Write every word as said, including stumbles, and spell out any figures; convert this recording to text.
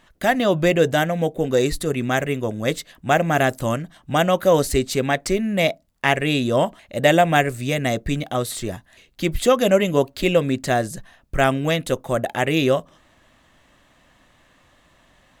Kane obedo dhano mokwongo e histori mar ringo ng'wech mar marathon manokawo seche matin ne ariyo e dala mar Vienna e piny Austria. Kipchoge noringo kilomitas prang'wen to kod ariyo